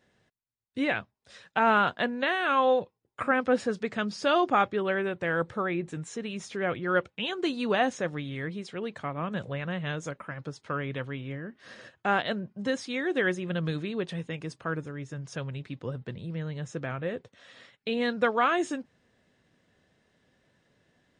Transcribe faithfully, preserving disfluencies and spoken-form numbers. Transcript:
Yeah. Uh, and now Krampus has become so popular that there are parades in cities throughout Europe and the U S every year. He's really caught on. Atlanta has a Krampus parade every year. Uh, and this year there is even a movie, which I think is part of the reason so many people have been emailing us about it. And the rise in